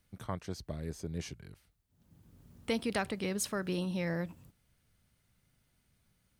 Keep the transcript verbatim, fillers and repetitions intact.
Conscious Bias Initiative. Thank you, Doctor Gibbs, for being here.